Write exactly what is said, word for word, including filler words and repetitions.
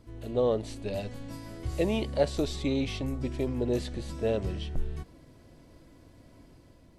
announced that any association between meniscus damage